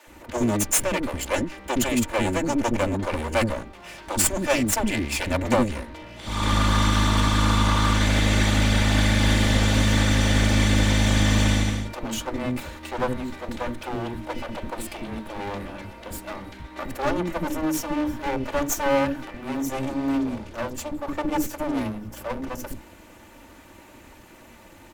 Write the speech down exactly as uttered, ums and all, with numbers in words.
Północ cztery Koźle to część krajowego programu kolejowego. Posłuchaj, co dzieje się na budowie. Tomasz Chomik, kierownik kontraktu P K P Polskie Linie Kolejowe S A. Aktualnie prowadzone są prace między innymi na odcinku Chybie-Strumień. Trwają prace w